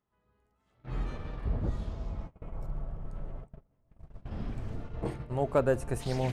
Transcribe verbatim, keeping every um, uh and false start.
Ну-ка, дайте-ка сниму.